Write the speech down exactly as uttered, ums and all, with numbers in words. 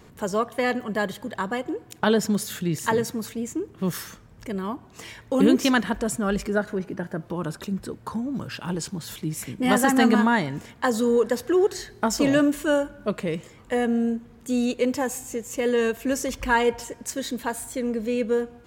versorgt werden und dadurch gut arbeiten. Alles muss fließen. Alles muss fließen. Uff. Genau. Und irgendjemand hat das neulich gesagt, wo ich gedacht habe, boah, das klingt so komisch, alles muss fließen. Ja, was ist denn mal, gemeint? Also das Blut, so. Die Lymphe, okay. ähm, die interstitielle Flüssigkeit zwischen Fasziengewebe.